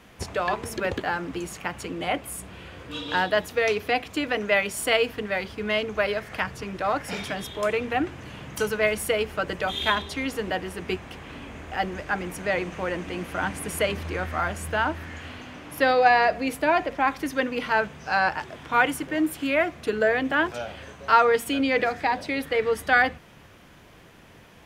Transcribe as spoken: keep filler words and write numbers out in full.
dogs with um, these catting nets. Uh, that's very effective and very safe and very humane way of catching dogs and transporting them. It's also very safe for the dog catchers, and that is a big, and I mean it's a very important thing for us, the safety of our staff. So uh, we start the practice when we have uh, participants here to learn that. Our senior dog catchers, they will start